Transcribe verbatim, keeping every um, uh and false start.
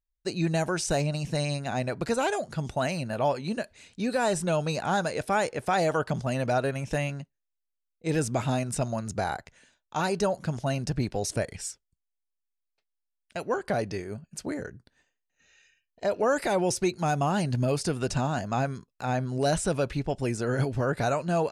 that you never say anything. I know, because I don't complain at all. You know, you guys know me. I'm a, if I if I ever complain about anything, it is behind someone's back. I don't complain to people's face. At work, I do. It's weird. At work, I will speak my mind most of the time. I'm I'm less of a people pleaser at work. I don't know.